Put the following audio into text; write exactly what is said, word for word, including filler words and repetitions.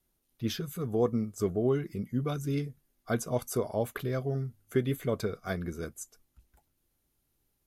Die Schiffe wurden sowohl in Übersee als auch zur Aufklärung für die Flotte eingesetzt.